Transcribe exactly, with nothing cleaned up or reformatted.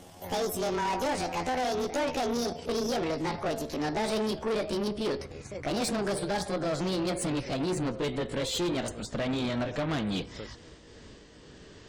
Стоители молодежи, которые не только не приемлют наркотики, но даже не курят и не пьют. Конечно, у государства должны иметься механизмы предотвращения распространения наркомании.